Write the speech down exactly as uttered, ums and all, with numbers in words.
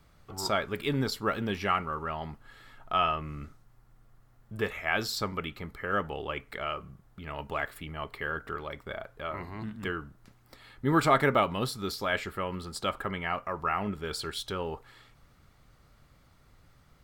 side, like in this in the genre realm, um, that has somebody comparable, like uh, you know, a black female character like that. Uh, mm-hmm. They're, I mean, we're talking about most of the slasher films and stuff coming out around this are still